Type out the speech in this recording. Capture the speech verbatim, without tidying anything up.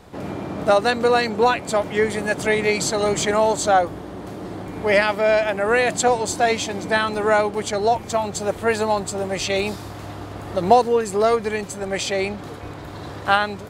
They'll then be laying blacktop using the three D solution also. We have a, an array of total stations down the road which are locked onto the prism onto the machine. The model is loaded into the machine, and